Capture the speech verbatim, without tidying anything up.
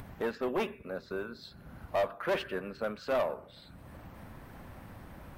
is the weaknesses of Christians themselves.